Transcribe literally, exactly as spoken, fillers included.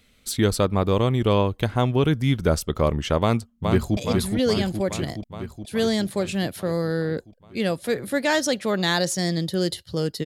سیاستمدارانی را که همواره دیر دست به کار میشوند به خوب It's really unfortunate. It's really unfortunate for, you know, for for guys like Jordan Addison and Tula Tuipulotu